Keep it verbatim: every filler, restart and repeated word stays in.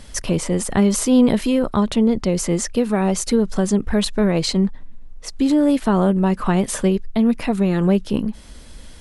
cases, I have seen a few alternate doses give rise to a pleasant perspiration, speedily followed by quiet sleep and recovery on waking.